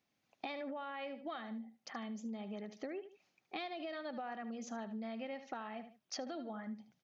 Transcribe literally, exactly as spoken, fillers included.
and y one times negative three. And again on the bottom, we still have negative five to the one